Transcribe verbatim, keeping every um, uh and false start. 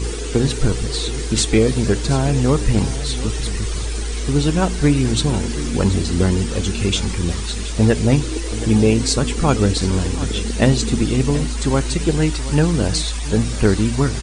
For this purpose, he spared neither time nor pains with his pupil. He was about three years old when his learned education commenced, and at length he made such progress in language as to be able to articulate no less than thirty words.